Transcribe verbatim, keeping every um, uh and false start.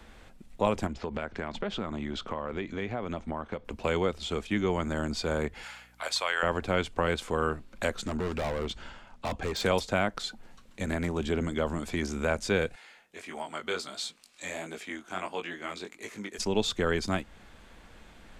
a lot of times they'll back down, especially on a used car. They they have enough markup to play with. So if you go in there and say, I saw your advertised price for X number of dollars, I'll pay sales tax and any legitimate government fees, that's it, if you want my business. And if you kind of hold your guns, it, it can be, it's a little scary. It's not